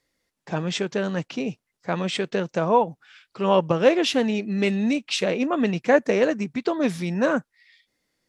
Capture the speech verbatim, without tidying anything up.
כמה שיותר נקי, כמה שיותר טהור. כלומר, ברגע שאני מניק, שהאמא מניקה את הילד, היא פתאום מבינה